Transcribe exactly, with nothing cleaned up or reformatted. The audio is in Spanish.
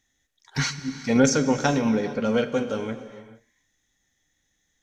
Que no estoy con Hani, hombre, pero a ver, cuéntame.